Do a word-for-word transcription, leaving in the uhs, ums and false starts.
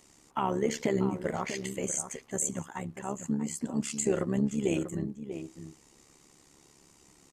Alle stellen überrascht fest, dass sie noch einkaufen müssen und stürmen die Läden.